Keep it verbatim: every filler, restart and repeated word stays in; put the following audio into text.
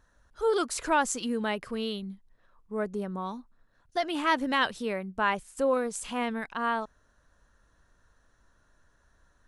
"Who looks cross at you, my queen?" roared the Amal. "Let me have him out here, and by Thor's hammer I'll—"